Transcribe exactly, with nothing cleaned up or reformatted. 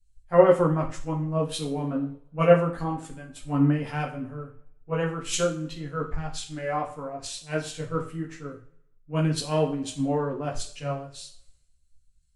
However much one loves a woman, whatever confidence one may have in her, whatever certainty her past may offer us as to her future, one is always more or less jealous.